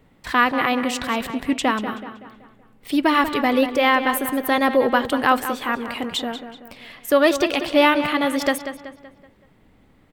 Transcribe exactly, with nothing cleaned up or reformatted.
tragen einen gestreiften Pyjama. Fieberhaft überlegt er, was es mit seiner Beobachtung auf sich haben könnte. So richtig erklären kann er sich das